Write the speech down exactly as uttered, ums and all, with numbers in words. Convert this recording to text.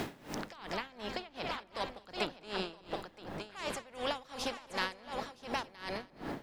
ก่อนหน้านี้ก็ยังเห็นทำตัวปกติดีปกติดีใครจะไปรู้เราว่าเขาคิดแบบนั้นเราว่าเขาคิดแบบนั้น